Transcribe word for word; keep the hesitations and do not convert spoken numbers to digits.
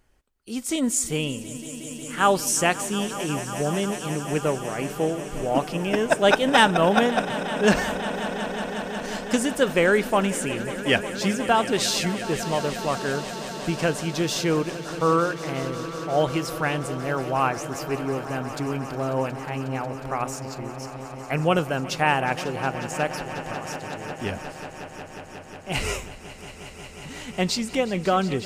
It's insane how sexy a woman in, with a rifle walking is. Like, in that moment, because it's a very funny scene. Yeah. She's about to shoot this motherfucker because he just showed her and all his friends and their wives this video of them doing blow and hanging out with prostitutes. And one of them, Chad, actually having sex with the prostitute. Yeah. And she's getting a gun to